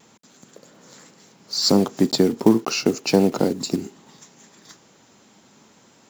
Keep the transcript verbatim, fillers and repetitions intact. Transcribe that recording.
санкт петербург шевченка один